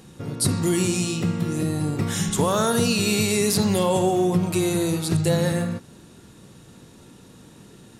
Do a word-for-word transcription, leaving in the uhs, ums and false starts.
To breathe in twenty years and no one gives a damn.